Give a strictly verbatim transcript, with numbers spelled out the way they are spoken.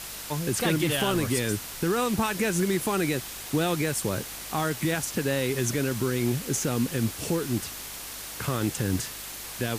It's, it's going to be fun again. The Relevant Podcast is going to be fun again. Well, guess what? Our guest today is going to bring some important content that